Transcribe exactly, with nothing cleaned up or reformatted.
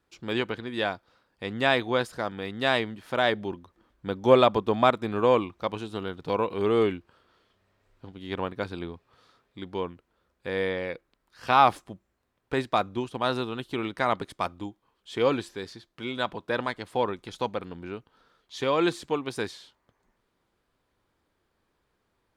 με δύο παιχνίδια, εννιά η West Ham, εννιά η Freiburg, με γκολ από το Martin Roll, κάπως έτσι το λένε, το Roll. Έχουμε και γερμανικά σε λίγο. Λοιπόν, ε, Χαφ που παίζει παντού, στο μάνατζερ τον έχει κυριολεκτικά να παίξει παντού, σε όλες τις θέσεις, πλην από τέρμα και φόρ και στόπερ νομίζω, σε όλες τις υπόλοιπες θέσεις.